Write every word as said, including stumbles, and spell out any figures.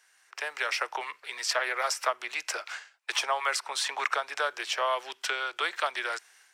septembrie, așa cum inițial era stabilită. De ce n-au mers cu un singur candidat? De ce au avut doi candidați?